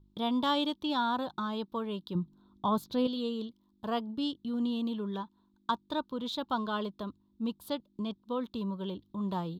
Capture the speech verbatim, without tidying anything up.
രണ്ടായിരത്തിആറ് ആയപ്പോഴേക്കും ഓസ്ട്രേലിയയിൽ റഗ്ബി യൂണിയനിലുള്ള അത്ര പുരുഷ പങ്കാളിത്തം മിക്സഡ് നെറ്റ്ബോൾ ടീമുകളിൽ ഉണ്ടായി.